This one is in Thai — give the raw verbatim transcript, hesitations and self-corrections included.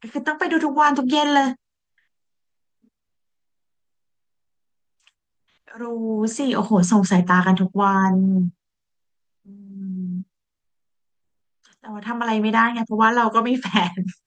คือต้องไปดูทุกวันทุกเย็นเลยรู้สิโอ้โหส่งสายตากันทุกวันอืมแต่ว่าทำอะไรไม่ได้ไงเพราะว่าเราก็มีแฟน